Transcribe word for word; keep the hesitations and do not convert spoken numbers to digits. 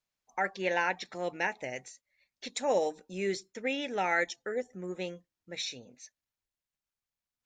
Archaeological methods, Kitov used three large earth-moving machines.